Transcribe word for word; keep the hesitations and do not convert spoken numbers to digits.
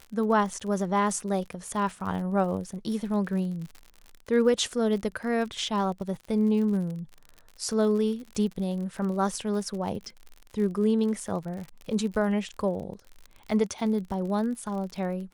The west was a vast lake of saffron and rose and ethereal green, through which floated the curved shallop of a thin new moon, slowly deepening from lustreless white through gleaming silver into burnished gold, and attended by one solitary,